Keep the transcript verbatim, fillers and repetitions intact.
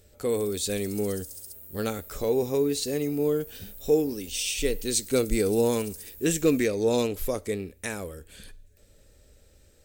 co-host anymore. We're not co-hosts anymore. Holy shit, this is gonna be a long, this is gonna be a long fucking hour.